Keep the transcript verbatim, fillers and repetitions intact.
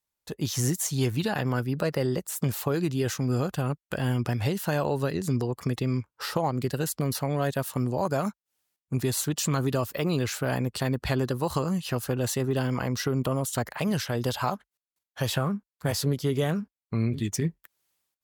Ich sitze hier wieder einmal, wie bei der letzten Folge, die ihr schon gehört habt, äh, beim Hellfire over Ilsenburg mit dem Sean, Gitarristen und Songwriter von Vorga. Und wir switchen mal wieder auf Englisch für eine kleine Perle der Woche. Ich hoffe, dass ihr wieder an einem schönen Donnerstag eingeschaltet habt. Hi Sean, nice to meet you again. Mm, D T.